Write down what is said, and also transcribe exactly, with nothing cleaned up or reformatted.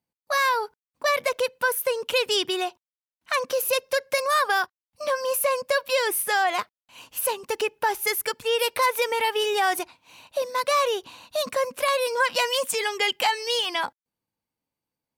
Wow, guarda che posto incredibile! Anche se è tutto nuovo, non mi sento più sola. Sento che posso scoprire cose meravigliose e magari incontrare nuovi amici lungo il cammino.